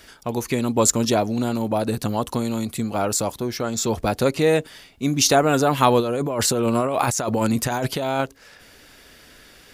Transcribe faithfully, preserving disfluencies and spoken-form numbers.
حالا گفت که اینا بازیکن جوونن و باید اعتماد کنین و این تیم قرار ساخته بشه، این صحبت‌ها که این بیشتر به نظرم هوادارهای بارسلونا رو عصبانی تر کرد.